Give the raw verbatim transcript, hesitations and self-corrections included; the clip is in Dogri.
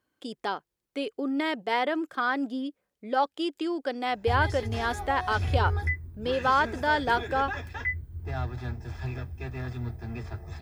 कीता ते उ'न्नै बैरम खान गी लौह्की धीऊ कन्नै ब्याह् करने आस्तै आखेआ मेवात दा लाका